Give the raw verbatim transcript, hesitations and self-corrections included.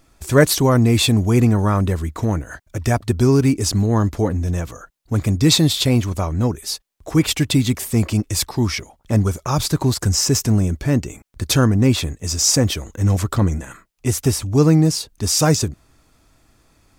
threats to our nation waiting around every corner, adaptability is more important than ever. When conditions change without notice, quick strategic thinking is crucial. And with obstacles consistently impending, determination is essential in overcoming them. It's this willingness, decisive.